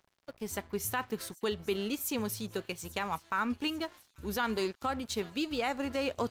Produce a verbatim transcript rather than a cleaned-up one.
che se acquistate su quel bellissimo sito che si chiama Pumpling usando il codice V V Everyday